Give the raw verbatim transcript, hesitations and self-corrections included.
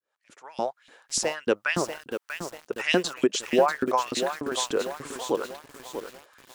After all, sand abounded. The pans in which the wire gauze ever stood were full of it.